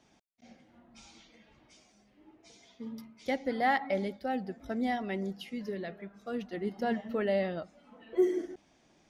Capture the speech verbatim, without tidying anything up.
Capella est l'étoile de première magnitude la plus proche de l'étoile polaire.